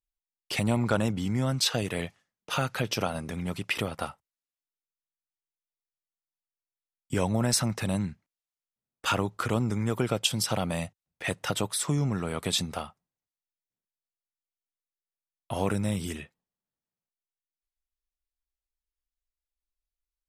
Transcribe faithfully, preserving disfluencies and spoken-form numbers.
개념 간의 미묘한 차이를 파악할 줄 아는 능력이 필요하다. 영혼의 상태는 바로 그런 능력을 갖춘 사람의 배타적 소유물로 여겨진다. 어른의 일.